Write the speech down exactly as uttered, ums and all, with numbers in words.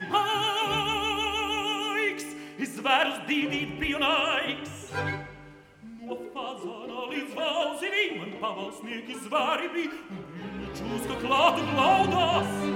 Aikes, is vairs didi pionaiks. No fazana līdz valzivim, man pavals nieki zvari bij, un čūska klātu glaudās.